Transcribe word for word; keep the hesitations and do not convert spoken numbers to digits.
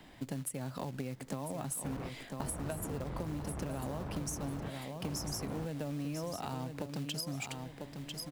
intenciách objektov. Asi, asi dvadsať rokov mi to trvalo, kým som, kým som si uvedomil a potom, čo som,